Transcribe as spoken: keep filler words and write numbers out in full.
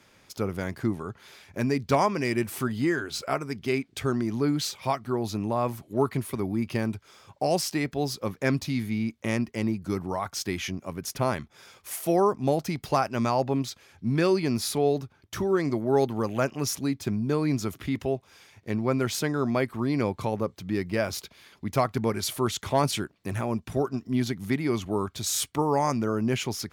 out of Vancouver, and they dominated for years. Out of the gate, Turn Me Loose, Hot Girls in Love, Working for the Weekend, all staples of M T V and any good rock station of its time. Four multi-platinum albums, millions sold, touring the world relentlessly to millions of people. And when their singer Mike Reno called up to be a guest, we talked about his first concert and how important music videos were to spur on their initial success.